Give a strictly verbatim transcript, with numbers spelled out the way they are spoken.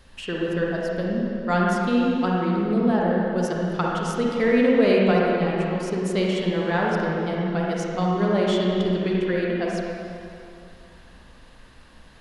With her husband, Vronsky, on reading the letter, was unconsciously carried away by the natural sensation aroused in him by his own relation to the betrayed husband.